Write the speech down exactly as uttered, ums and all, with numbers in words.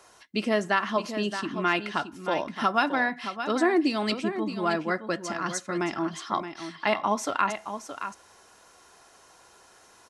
because that helps because me that keep helps my me cup keep full. My cup However, full. However, those aren't the only people the who only I work with to ask for my own help. I also ask I also ask